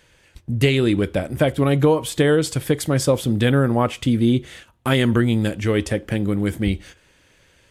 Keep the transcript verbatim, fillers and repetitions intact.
daily with that. In fact, when I go upstairs to fix myself some dinner and watch T V, I am bringing that Joyetech Penguin with me.